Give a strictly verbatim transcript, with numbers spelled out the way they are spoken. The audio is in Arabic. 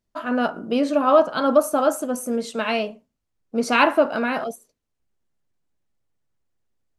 انا بيشرح اهوت، انا باصه بس بس مش معاه، مش عارفه ابقى معاه اصلا.